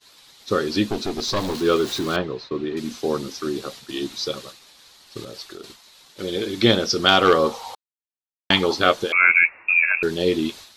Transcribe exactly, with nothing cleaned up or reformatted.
sorry, is equal to the sum of the other two angles. So the eighty-four and the three have to be eighty-seven. So that's good. I mean, again, it's a matter of angles have to add one hundred eighty.